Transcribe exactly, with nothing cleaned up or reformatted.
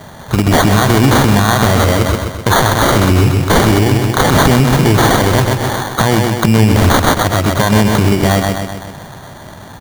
Aumente a radicalmente